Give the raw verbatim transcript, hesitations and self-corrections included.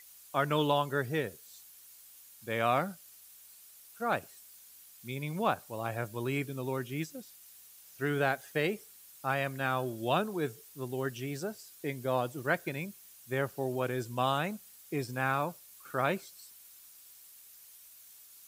are no longer his. They are Christ. Meaning what? Well, I have believed in the Lord Jesus. Through that faith, I am now one with the Lord Jesus in God's reckoning. Therefore, what is mine is now Christ's.